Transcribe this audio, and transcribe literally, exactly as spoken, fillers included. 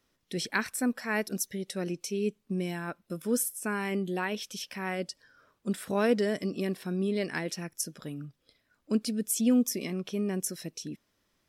durch Achtsamkeit und Spiritualität mehr Bewusstsein, Leichtigkeit und Freude in ihren Familienalltag zu bringen und die Beziehung zu ihren Kindern zu vertiefen.